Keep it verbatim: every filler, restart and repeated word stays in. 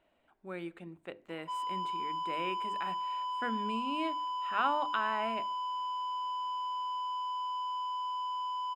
where you can fit this into your day. Because I, for me, how I